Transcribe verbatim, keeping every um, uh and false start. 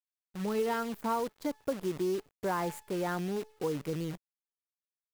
ꯃꯣꯏꯔꯥꯡ ꯐꯥꯎ ꯆꯠꯄꯒꯤꯗꯤ ꯄ꯭ꯔꯥꯏꯁ ꯀꯌꯥꯃꯨꯛ ꯑꯣꯏꯒꯅꯤ?